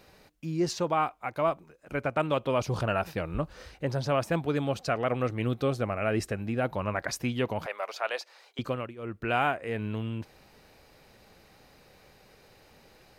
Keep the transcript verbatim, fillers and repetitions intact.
y eso va acaba retratando a toda su generación, ¿no? En San Sebastián pudimos charlar unos minutos de manera distendida con Ana Castillo, con Jaime Rosales y con Oriol Pla en un